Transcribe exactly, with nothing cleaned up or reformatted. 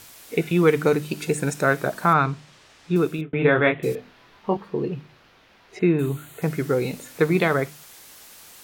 if you were to go to keep chasing the stars dot com, you would be redirected, hopefully, to Pimp Your Brilliance. The redirect